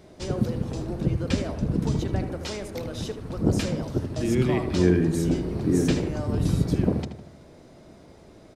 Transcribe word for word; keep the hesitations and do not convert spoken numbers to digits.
Beauty. Beauty, dude. Beauty.